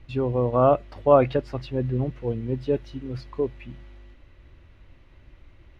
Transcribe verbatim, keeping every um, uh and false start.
mesurera trois à quatre centimètres de long pour une médiatinoscopie.